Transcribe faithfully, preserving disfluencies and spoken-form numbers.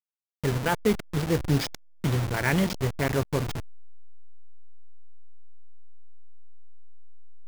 El ràfec és de fusta i les baranes de ferro forjat.